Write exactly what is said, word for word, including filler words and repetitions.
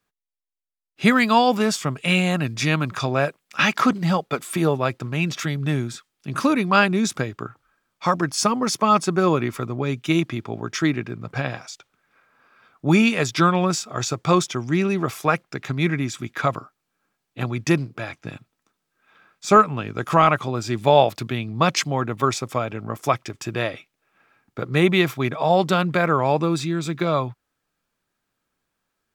Hearing all this from Anne and Jim and Colette, I couldn't help but feel like the mainstream news, including my newspaper, harbored some responsibility for the way gay people were treated in the past. We, as journalists, are supposed to really reflect the communities we cover, and we didn't back then. Certainly, the Chronicle has evolved to being much more diversified and reflective today. But maybe if we'd all done better all those years ago,